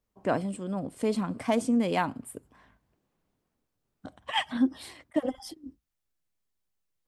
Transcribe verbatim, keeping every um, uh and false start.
表现出那种非常开心的样子。可能是